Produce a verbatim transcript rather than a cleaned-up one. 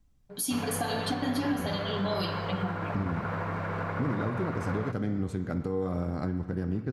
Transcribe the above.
Sin prestarle mucha atención, estar en el móvil, por ejemplo. Mm. Bueno, y la última que salió que también nos encantó a, a mi mujer y a mí, que